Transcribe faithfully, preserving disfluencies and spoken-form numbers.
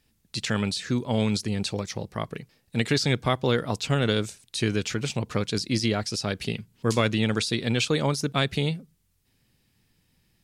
determines who owns the intellectual property. An increasingly popular alternative to the traditional approach is easy access I P, whereby the university initially owns the I P,